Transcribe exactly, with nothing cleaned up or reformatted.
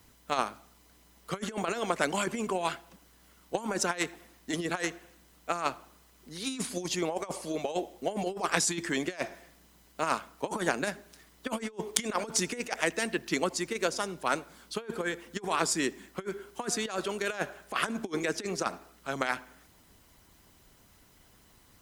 啊，佢要問一個問題：我係邊個啊？我係咪就係、是、仍然係啊依附住我嘅父母，我冇話事權嘅啊嗰、那個人咧？因為要建立我自己嘅 identity， 我自己嘅身份，所以佢要話事，佢開始有一種嘅咧反叛嘅精神，係咪啊？